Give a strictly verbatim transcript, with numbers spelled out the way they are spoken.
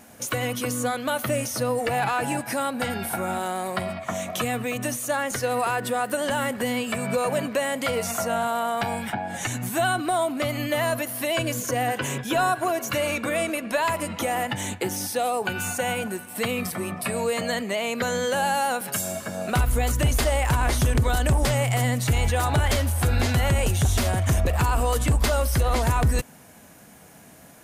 Stand kiss on my face, so where are you coming from? Can't read the signs, so I draw the line, then you go and bend it some. The moment everything is said, your words, they bring me back again. It's so insane, the things we do in the name of love. My friends, they say I should run away and change all my information, but I hold you close, so how could